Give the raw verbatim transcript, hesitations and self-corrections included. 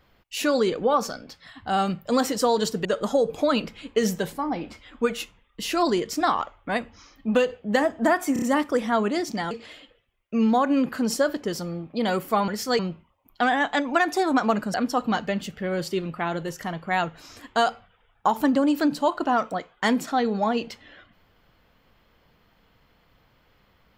Surely it wasn't, um, unless it's all just a bit, the whole point is the fight, which surely it's not, right? But that that's exactly how it is now. Modern conservatism, you know, from, it's like, and, and when I'm talking about modern conservatism, I'm talking about Ben Shapiro, Steven Crowder, this kind of crowd, uh, often don't even talk about, like, anti-white